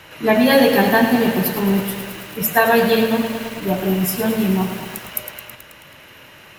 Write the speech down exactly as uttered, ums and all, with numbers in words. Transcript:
La vida de cantante me costó mucho, estaba lleno de aprensión y enojo.